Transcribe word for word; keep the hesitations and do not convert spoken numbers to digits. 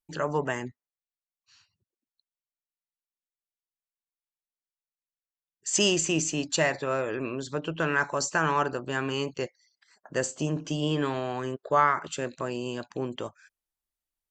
trovo bene. Sì, sì, sì, certo, ehm, soprattutto nella costa nord, ovviamente, da Stintino in qua, cioè poi appunto.